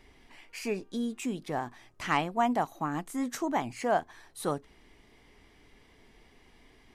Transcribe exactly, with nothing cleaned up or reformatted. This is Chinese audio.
是依据着台湾的华资出版社所